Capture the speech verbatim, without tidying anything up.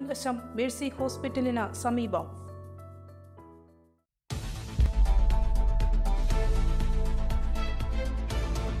വശം മേഴ്സി ഹോസ്പിറ്റലിന് സമീപം.